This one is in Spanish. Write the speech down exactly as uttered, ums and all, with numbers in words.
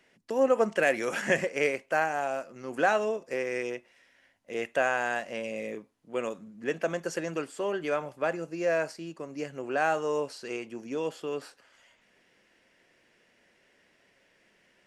Todo lo contrario, eh, está nublado, eh, está, eh, bueno, lentamente saliendo el sol, llevamos varios días así con días nublados, eh, lluviosos.